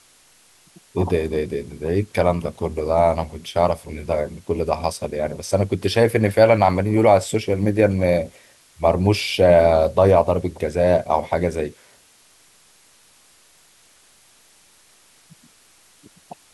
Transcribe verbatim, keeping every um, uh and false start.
ايه ده ايه ده ايه ده ايه ده؟ إيه الكلام ده كله؟ ده انا ما كنتش اعرف ان ده ان كل ده حصل يعني. بس انا كنت شايف ان فعلا عمالين يقولوا على السوشيال ميديا ان مرموش آه، ضيع ضربة جزاء او حاجة زي.